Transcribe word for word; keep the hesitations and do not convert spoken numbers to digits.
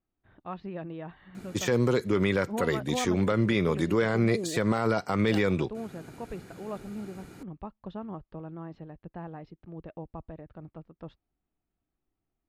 Dicembre duemilatredici, un bambino di due anni si ammala a Meliandou. Tuun sieltä kopista ulos ja mietin, että mun on pakko sanoa tuolle naiselle, että täällä ei sitten muuten ole paperia, että kannattaa tuosta